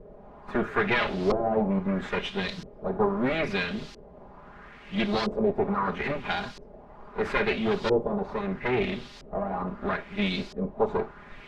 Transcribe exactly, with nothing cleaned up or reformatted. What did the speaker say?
to forget why we do such things. Like the reason you'd want somebody to acknowledge impact is so that you're both on the same page around like the implicit